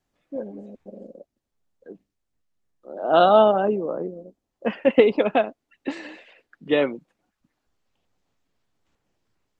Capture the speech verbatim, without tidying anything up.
آه، أيوه، أيوه. أيوه. جامد.